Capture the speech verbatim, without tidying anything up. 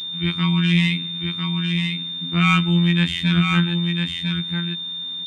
بقوله بقوله باب من الشرك من الشرك